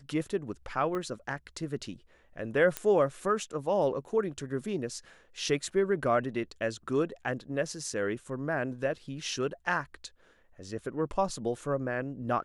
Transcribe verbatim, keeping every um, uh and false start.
gifted with powers of activity, and therefore, first of all, according to Gervinus, Shakespeare regarded it as good and necessary for man that he should act, as if it were possible for a man not